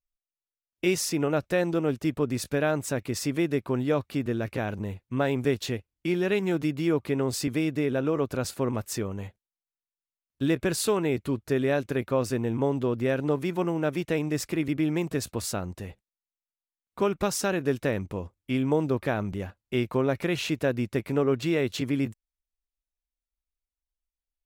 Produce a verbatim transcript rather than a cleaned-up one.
Essi non attendono il tipo di speranza che si vede con gli occhi della carne, ma invece, il regno di Dio che non si vede e la loro trasformazione. Le persone e tutte le altre cose nel mondo odierno vivono una vita indescrivibilmente spossante. Col passare del tempo, il mondo cambia, e con la crescita di tecnologia e civilizzazione